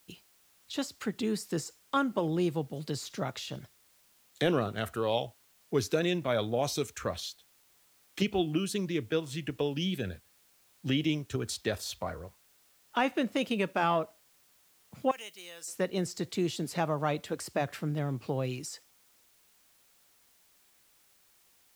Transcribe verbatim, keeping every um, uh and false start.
just produced this unbelievable destruction. Enron, after all, was done in by a loss of trust. People losing the ability to believe in it, leading to its death spiral. I've been thinking about what it is that institutions have a right to expect from their employees.